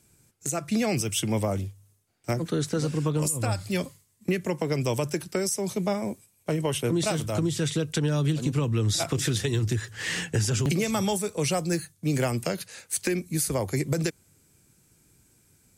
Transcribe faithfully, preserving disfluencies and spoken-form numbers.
za pieniądze przyjmowali. Tak? No to jest teza propagandowa. Ostatnio, nie propagandowa, tylko to są chyba, panie pośle, komisja, prawda. Komisja śledcza miała wielki Pani... problem z potwierdzeniem tych zarzutów. I nie ma mowy o żadnych migrantach, w tym i Suwałkach. Będę